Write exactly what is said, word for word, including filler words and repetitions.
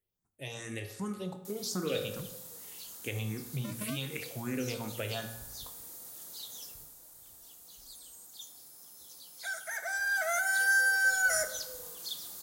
En el fondo tengo un solo gatito, que es mi, mi fiel escudero, mi acompañante.